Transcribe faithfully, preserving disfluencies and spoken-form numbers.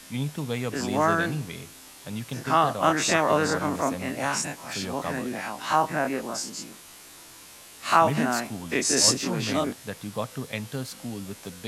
You need to wear your blazer learn. anyway, and you can take that off. Understand where others are coming from and ask that question. So what can I do to help? How can I be a blessing to you? How Middle can I fix this situation? That you got to enter school with the big